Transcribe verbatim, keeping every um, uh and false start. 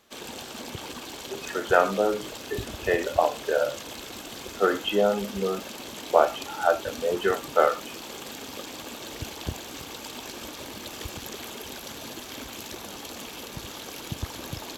Its resemblance is scale of the Phrygian mood, which has a major third.